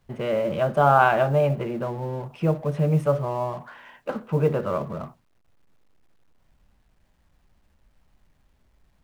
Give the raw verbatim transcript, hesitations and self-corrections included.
이제 여자 연예인들이 너무 귀엽고 재밌어서 계속 보게 되더라고요.